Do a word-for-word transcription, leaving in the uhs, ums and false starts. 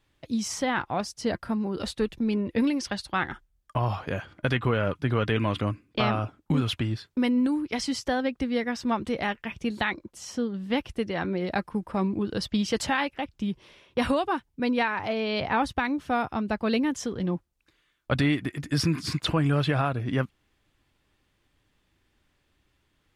især også til at komme ud og støtte mine yndlingsrestauranter. Åh oh, ja, ja det, kunne jeg, det kunne jeg dele mig også godt. Bare ja. ud og spise. Men nu, jeg synes stadigvæk, det virker som om, det er rigtig lang tid væk, det der med at kunne komme ud og spise. Jeg tør ikke rigtig. Jeg håber, men jeg øh, er også bange for, om der går længere tid endnu. Og det, det, det sådan, sådan tror jeg egentlig også, jeg har det. Jeg